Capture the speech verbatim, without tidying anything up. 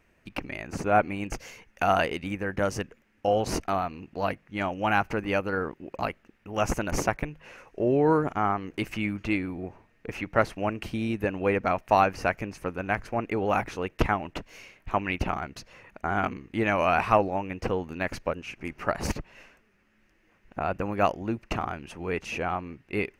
command. So that means uh, it either does it all um, like you know one after the other, like less than a second, or um, if you do if you press one key then wait about five seconds for the next one, it will actually count how many times, um, you know uh, how long until the next button should be pressed. Uh, then we got loop times, which um, it